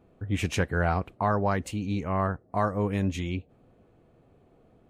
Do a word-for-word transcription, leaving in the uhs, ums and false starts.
You should check her out. R Y T E R R O N G.